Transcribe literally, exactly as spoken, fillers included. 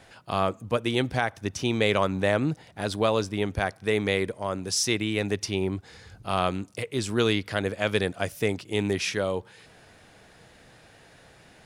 uh, but the impact the team made on them, as well as the impact they made on the city and the team, um, is really kind of evident, I think, in this show.